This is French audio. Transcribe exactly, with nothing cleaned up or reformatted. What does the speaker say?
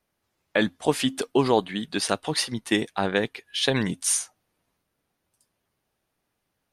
Elle profite aujourd'hui de sa proximité avec Chemnitz.